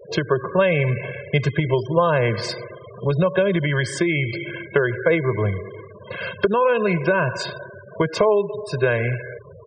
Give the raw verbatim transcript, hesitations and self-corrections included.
to proclaim into people's lives was not going to be received very favorably. But not only that, we're told today